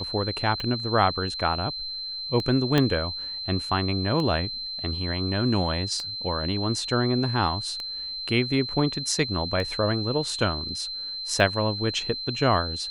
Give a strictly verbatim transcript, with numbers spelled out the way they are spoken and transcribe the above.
before the captain of the robbers got up, opened the window, and finding no light, and hearing no noise, or anyone stirring in the house, gave the appointed signal by throwing little stones, several of which hit the jars,